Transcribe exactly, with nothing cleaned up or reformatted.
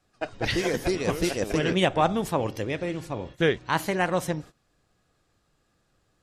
Sigue, sigue, sigue, sigue. Bueno, mira, pues hazme un favor, te voy a pedir un favor. Sí. Haz el arroz en...